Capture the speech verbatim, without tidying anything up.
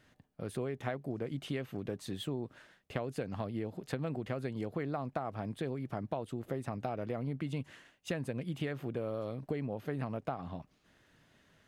呃，所谓台股的 E T F 的指数调整哈，也成分股调整也会让大盘最后一盘爆出非常大的量，因为毕竟现在整个 E T F 的规模非常的大哈。